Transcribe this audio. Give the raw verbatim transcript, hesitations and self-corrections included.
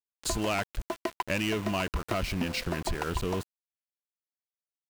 select any of my percussion instruments here. So